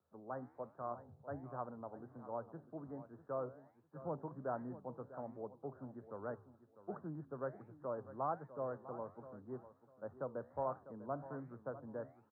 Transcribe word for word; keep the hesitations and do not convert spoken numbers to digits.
the Lanes podcast. Thank you for having another listen, guys. Just before we get into the show, just want to talk to you about our new sponsor to come on board, Books and Gifts Direct. Books and Gifts Direct is Australia's largest direct seller of books and gifts. They sell their products in lunchrooms, reception desks,